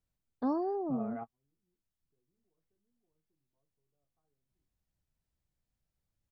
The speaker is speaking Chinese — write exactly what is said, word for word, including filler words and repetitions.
呃，哦，然后对英国是英国是羽毛球的发源地。